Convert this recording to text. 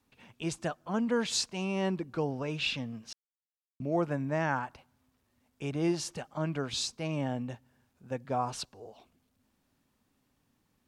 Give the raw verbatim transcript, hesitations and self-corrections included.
is to understand Galatians. More than that, it is to understand the gospel.